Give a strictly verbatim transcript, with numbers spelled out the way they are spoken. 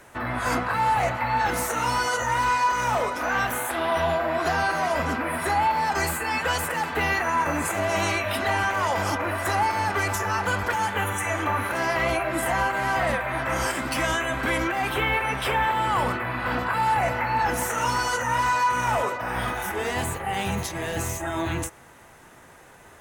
I am sold out, I'm sold out. With every single step that I take now, with every drop of blood that's in my veins, I'm gonna be making it count. I am sold out. This ain't just some